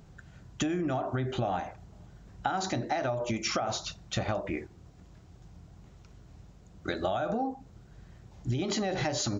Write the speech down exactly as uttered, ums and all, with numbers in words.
Do not reply. Ask an adult you trust to help you. Reliable? The internet has some